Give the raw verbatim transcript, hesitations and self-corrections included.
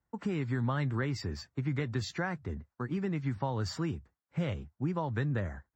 Okay if your mind races, if you get distracted, or even if you fall asleep. Hey, we've all been there.